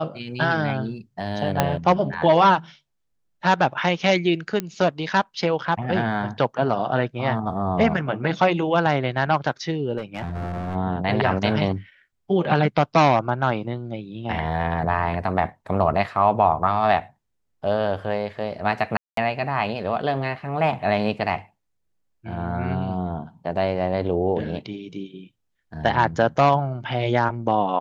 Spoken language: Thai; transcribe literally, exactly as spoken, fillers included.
นี่นี่อ่าเห็นไหมเออใช่เพราะผมนะกลัวว่าถ้าแบบให้แค่ยืนขึ้นสวัสดีครับเชลครับเอ้ยอ่าอ่ามันจบแล้วเหรออะไรอ๋อเงี้ยอ๋อเอ้ยมันเหมือนไม่ค่อยรู้อะไรเลยนะนอกจากชื่ออะไรเงี้ยอ่าแนะเราอยากจะให้นำนิดนึง พูดอะไรต่อๆมาหน่อยนึงอย่างงี้ไงอ่าได้ก็ต้องแบบกำหนดให้เขาบอกเนาะว่าแบบเออเคยเคยมาจากไหนอะไรก็ได้อย่างงี้หรือว่าเริ่มงานครั้งแรกอะไรอย่างงี้ก็ได้อือ่ามจะได้จะได้รู้อเออย่างงี้ดีดีแต่อาจจะต้องพยายามบอก